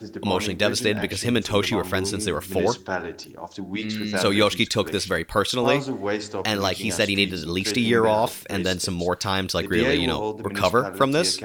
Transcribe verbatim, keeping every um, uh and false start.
emotionally devastated because him and Toshi were friends since they were four. Mm. So Yoshiki took this very personally, and like he said he needed at least a year off and then some more time to like really, you know, recover from this.